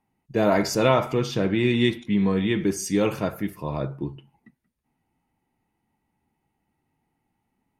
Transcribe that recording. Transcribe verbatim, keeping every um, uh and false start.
در اکثر افراد شبیه یک بیماری بسیار خفیف خواهد بود.